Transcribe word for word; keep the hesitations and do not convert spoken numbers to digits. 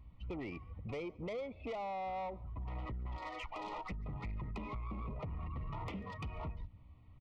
three. Vape Nation!